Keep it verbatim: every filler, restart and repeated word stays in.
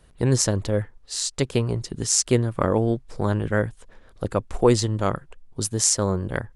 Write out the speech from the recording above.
In the center, sticking into the skin of our old planet Earth like a poison dart, was the cylinder.